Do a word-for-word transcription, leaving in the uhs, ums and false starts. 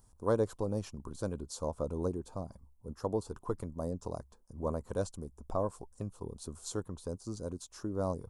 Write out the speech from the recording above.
The right explanation presented itself at a later time, when troubles had quickened my intellect, and when I could estimate the powerful influence of circumstances at its true value.